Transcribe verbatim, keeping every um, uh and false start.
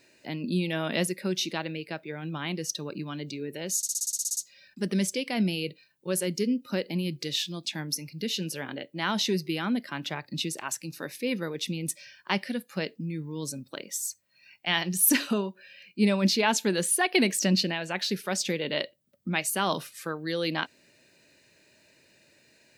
And, you know, as a coach, you got to make up your own mind as to what you want to do with this. But the mistake I made was I didn't put any additional terms and conditions around it. Now she was beyond the contract and she was asking for a favor, which means I could have put new rules in place. And so, you know, when she asked for the second extension, I was actually frustrated at myself for really not